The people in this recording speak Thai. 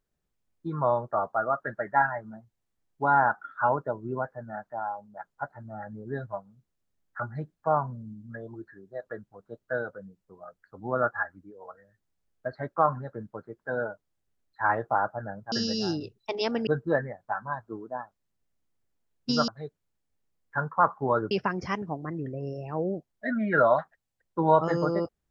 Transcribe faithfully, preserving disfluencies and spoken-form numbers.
ที่มองต่อไปว่าเป็นไปได้ไหมว่าเขาจะวิวัฒนาการแบบพัฒนาในเรื่องของทำให้กล้องในมือถือเนี่ยเป็นโปรเจคเตอร์เป็นตัวสมมติว่าเราถ่ายวิดีโอเนี่ยแล้วใช้กล้องเนี่ยเป็นโปรเจคเตอร์ฉายฝาผนังทำเป็นไปได้อันนี้มันเพื่อนๆเนี่ยสามารถดูได้ที่ทำให้ทั้งครอบครัวหรือมีฟังก์ชันของมันอยู่แล้วไม่มีเหรอตัวเป็นโปรเจค